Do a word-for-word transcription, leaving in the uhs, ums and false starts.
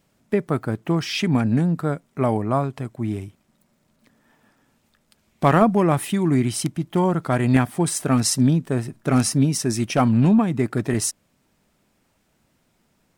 pe păcătoși și mănâncă la oaltă cu ei. Parabola fiului risipitor, care ne-a fost transmită, transmisă, ziceam, numai de către